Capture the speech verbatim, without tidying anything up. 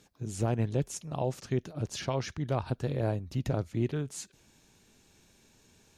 Seinen letzten Auftritt als Schauspieler hatte er in Dieter Wedels